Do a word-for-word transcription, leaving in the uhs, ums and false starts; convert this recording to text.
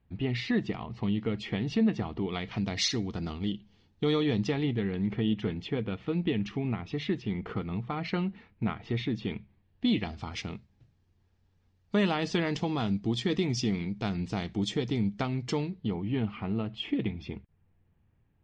变视角，从一个全新的角度来看待事物的能力。拥有远见力的人可以准确地分辨出哪些事情可能发生，哪些事情必然发生。未来虽然充满不确定性，但在不确定当中又蕴含了确定性。